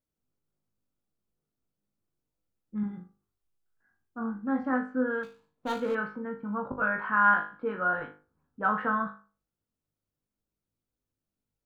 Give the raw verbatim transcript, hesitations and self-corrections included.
嗯。啊，那下次佳姐有新的情况，或者她这个摇伤